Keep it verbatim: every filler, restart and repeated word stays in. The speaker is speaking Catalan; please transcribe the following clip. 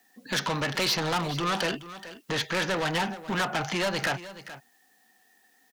es converteix en l'amo d'un hotel després de guanyar una partida de cartes.